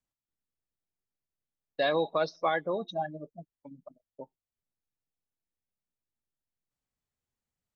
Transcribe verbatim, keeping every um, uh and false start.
चाहे वो first part हो चाहे वो सेकंड पार्ट हो।